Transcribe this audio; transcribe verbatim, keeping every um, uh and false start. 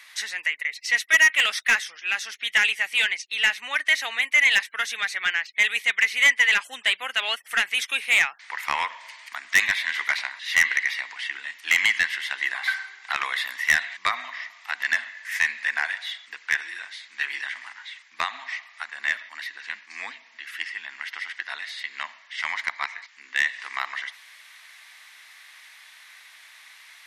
sesenta y tres. Se espera que los casos, las hospitalizaciones y las muertes aumenten en las próximas semanas. El vicepresidente de la Junta y portavoz, Francisco Igea. Por favor, manténgase en su casa siempre que sea posible. Limiten sus salidas a lo esencial. Vamos a tener centenares de pérdidas de vidas humanas. Vamos a tener una situación muy difícil en nuestros hospitales si no somos capaces de tomarnos esto.